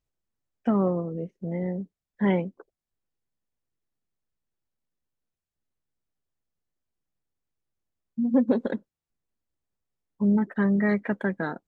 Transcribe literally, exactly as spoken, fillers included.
そうですね。はい。こんな考え方が